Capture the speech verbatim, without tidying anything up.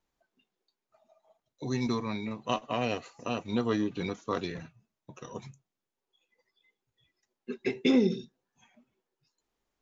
Window run. I, I have I have never used the notepad here. Okay.